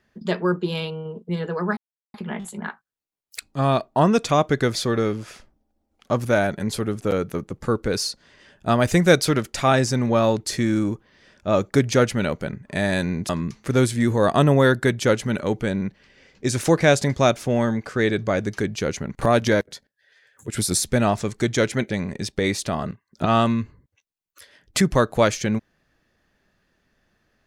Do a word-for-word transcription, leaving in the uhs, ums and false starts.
that we're being, you know, that we're recognizing that. Uh, on the topic of sort of, of that and sort of the, the, the purpose, um, I think that sort of ties in well to uh, Good Judgment Open. And um, for those of you who are unaware, Good Judgment Open is a forecasting platform created by the Good Judgment Project, which was a spinoff of Good Judgment is based on. Um, two-part question.